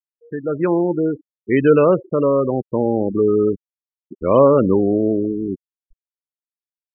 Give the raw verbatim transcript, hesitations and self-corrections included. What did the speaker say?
c'est de la viande et de la salade ensemble. Jeannot.